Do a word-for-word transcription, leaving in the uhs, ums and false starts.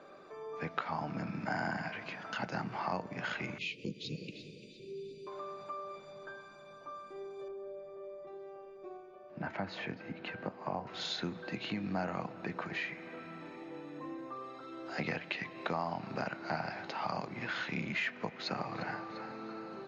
به کام مرگ قدم‌های خویش بگذارید. نفس شدی که به آسودگی مرا بکشی، اگر که گام بر عهدهای خویش بگذارد.